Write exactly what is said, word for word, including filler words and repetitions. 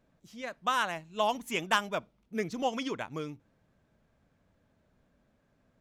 เฮียบ้าอะไรร้องเสียงดังแบบหนึ่งชั่วโมงไม่หยุดอะมึง